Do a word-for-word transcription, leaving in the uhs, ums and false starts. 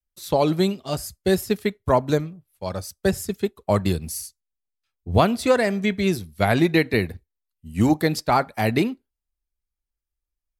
solving a specific problem for a specific audience. Once your M V P is validated, you can start adding